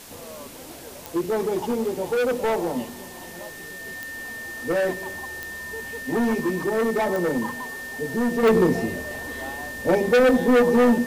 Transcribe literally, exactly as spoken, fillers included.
Because they think it's a further problem that we, the Israeli government, the Jewish agency, and those who agree